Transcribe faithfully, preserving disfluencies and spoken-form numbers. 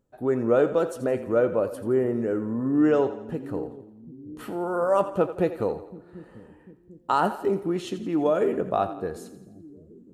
When robots make robots, we're in a real pickle, proper pickle. I think we should be worried about this.